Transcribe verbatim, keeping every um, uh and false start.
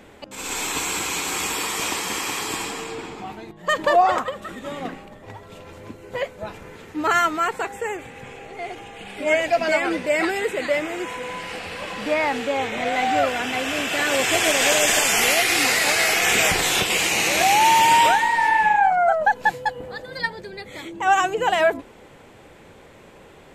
মা মা success dam dam হয়েছে ড্যাম হয়েছে ড্যাম ড্যাম লাগিও নাইলে এটা ওকে করে দেবো এবার আমি চালাই এবার